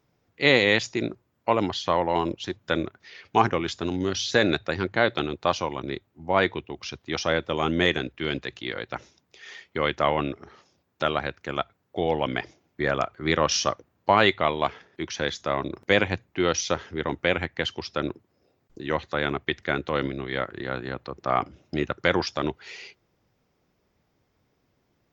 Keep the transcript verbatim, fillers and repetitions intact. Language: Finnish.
E-Estin olemassaolo on sitten mahdollistanut myös sen, että ihan käytännön tasolla niin vaikutukset, jos ajatellaan meidän työntekijöitä, joita on tällä hetkellä kolme vielä Virossa paikalla. Yksi heistä on perhetyössä, Viron perhekeskusten johtajana pitkään toiminut ja, ja, ja tota, niitä perustanut.